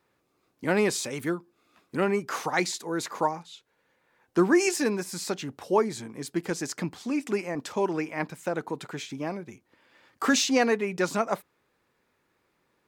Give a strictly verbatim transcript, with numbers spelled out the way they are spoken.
You don't need a savior. You don't need Christ or his cross. The reason this is such a poison is because it's completely and totally antithetical to Christianity. Christianity does not